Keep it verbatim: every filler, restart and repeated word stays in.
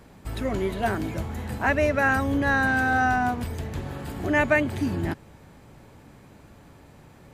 Rando aveva una, una panchina.